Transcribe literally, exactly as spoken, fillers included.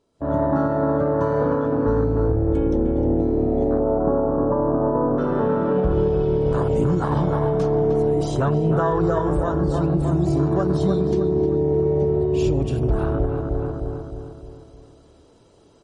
大领导才想到要反清父子关系，说真的。